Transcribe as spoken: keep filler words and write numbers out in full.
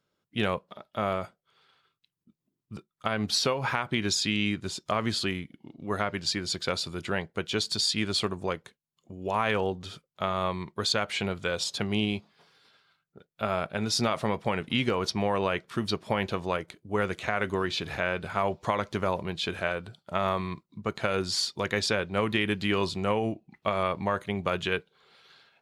you know, uh, I'm so happy to see this. Obviously, we're happy to see the success of the drink, but just to see the sort of like wild um, reception of this, to me, uh, and this is not from a point of ego, it's more like proves a point of like where the category should head, how product development should head. Um, because like I said, no data deals, no uh, marketing budget.